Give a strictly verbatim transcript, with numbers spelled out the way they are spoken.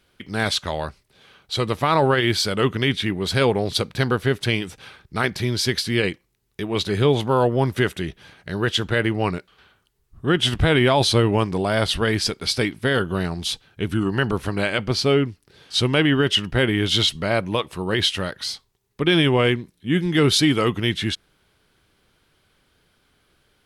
NASCAR. So the final race at Occoneechee was held on September fifteenth, nineteen sixty-eight. It was the Hillsboro one fifty, and Richard Petty won it. Richard Petty also won the last race at the State Fairgrounds, if you remember from that episode. So maybe Richard Petty is just bad luck for racetracks. But anyway, you can go see the Occoneechee